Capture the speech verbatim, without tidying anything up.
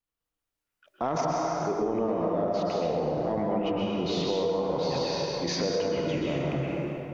Ask the owner of that store how much the store cost, he said to his driver.